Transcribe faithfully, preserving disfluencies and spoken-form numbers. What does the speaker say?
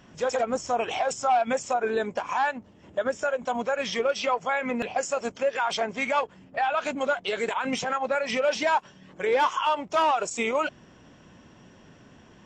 جت يا مستر الحصه، يا مستر الامتحان، يا مستر انت مدرس جيولوجيا وفاهم ان الحصه تتلغي عشان في جو. ايه علاقه مدرس؟ يا جدعان مش انا مدرس جيولوجيا؟ رياح امطار، سيول